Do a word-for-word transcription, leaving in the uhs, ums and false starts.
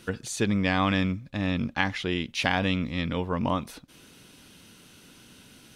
sitting down and, and actually chatting in over a month.